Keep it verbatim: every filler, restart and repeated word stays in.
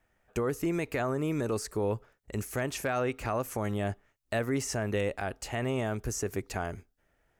Dorothy McElhenney Middle School in French Valley, California, every Sunday at ten a.m. Pacific Time.